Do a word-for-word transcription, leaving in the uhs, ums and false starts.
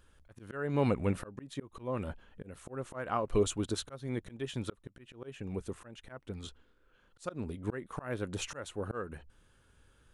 at the very moment when Fabrizio Colonna, in a fortified outpost, was discussing the conditions of capitulation with the French captains. Suddenly, great cries of distress were heard.